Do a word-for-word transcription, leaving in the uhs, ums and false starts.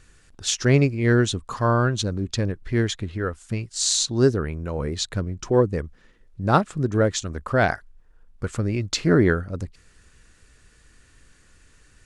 The straining ears of Carnes and Lieutenant Pierce could hear a faint slithering noise coming toward them, not from the direction of the crack, but from the interior of the